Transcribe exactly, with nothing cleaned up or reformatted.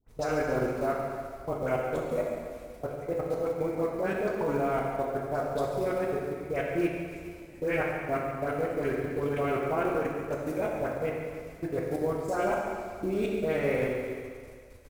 Cara de realizar otra actuación. Así que nosotros muy contentos con, la, con estas actuaciones, es decir, que aquí era fundamentalmente el equipo de balonmano de esta ciudad, también de fútbol sala, y eh,